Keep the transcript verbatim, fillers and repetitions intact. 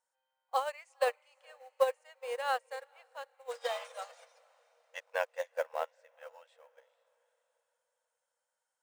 और इस लड़की के ऊपर से मेरा असर भी खत्म हो जाएगा। इतना कहकर मानसी बेहोश हो गई।